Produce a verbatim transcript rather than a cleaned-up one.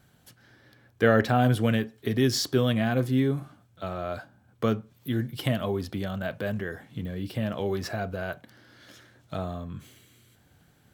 There are times when it, it is spilling out of you, uh, but you're, you can't always be on that bender. You know, you can't always have that, um,